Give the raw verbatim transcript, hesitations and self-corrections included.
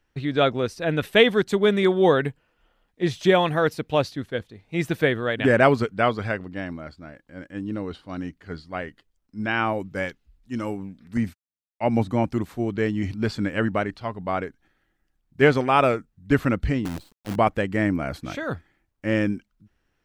Hugh Douglas. And the favorite to win the award is Jalen Hurts at plus two fifty. He's the favorite right now. Yeah, that was a, that was a heck of a game last night. And, and you know, it's funny because, like, now that, you know, we've almost gone through the full day and you listen to everybody talk about it, there's a lot of different opinions about that game last night. Sure. And